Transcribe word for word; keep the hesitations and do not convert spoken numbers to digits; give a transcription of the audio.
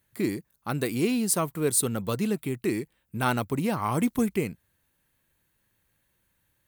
க்கு அந்த AI software சொன்ன பதில கேட்டு நான் அப்படியே ஆடிப் போயிட்டேன்.